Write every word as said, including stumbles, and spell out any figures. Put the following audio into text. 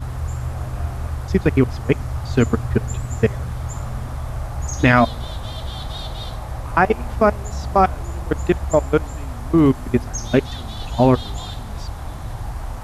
Uh, seems like he was making super good there. Now, I find this spot a little more difficult to move because I like to taller